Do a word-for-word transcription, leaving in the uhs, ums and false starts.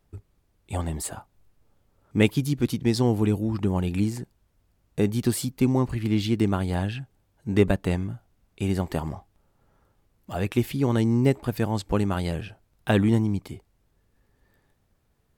Et on aime ça. Mais qui dit petite maison au volet rouge devant l'église, dit aussi témoin privilégié des mariages, des baptêmes et des enterrements. Avec les filles, on a une nette préférence pour les mariages, à l'unanimité.